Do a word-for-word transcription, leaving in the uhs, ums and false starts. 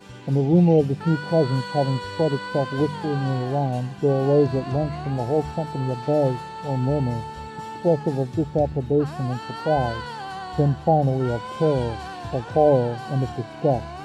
and the rumor of this new presence having spread itself whisperingly around, there arose at once from the whole company a buzz or murmur, expressive of disapprobation and surprise, then finally of terror, of horror, and of disgust.